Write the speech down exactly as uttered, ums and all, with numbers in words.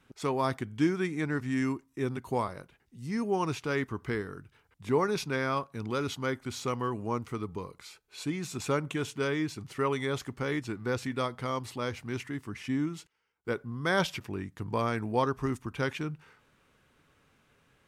so I could do the interview in the quiet. You want to stay prepared. Join us now and let us make this summer one for the books. Seize the sun-kissed days and thrilling escapades at Vessi.com slash mystery for shoes that masterfully combine waterproof protection